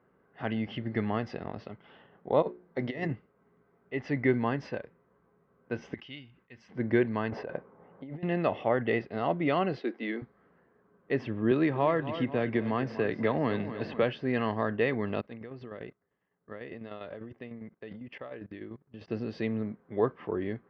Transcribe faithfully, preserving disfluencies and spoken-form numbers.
How do you keep a good mindset all this time? Well, again, it's a good mindset. That's the key. It's the good mindset. Even in the hard days, and I'll be honest with you, it's really hard to keep that good mindset going, especially on a hard day where nothing goes right, right? And uh, everything that you try to do just doesn't seem to work for you.